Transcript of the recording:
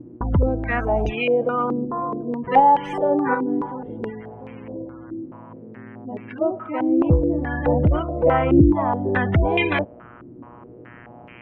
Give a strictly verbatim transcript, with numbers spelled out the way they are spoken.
por caballero, nunca sonó la cocaína, la cocaína,